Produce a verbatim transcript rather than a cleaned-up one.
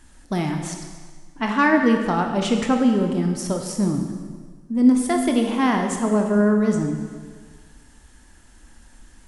Last, I hardly thought I should trouble you again so soon. The necessity has, however, arisen.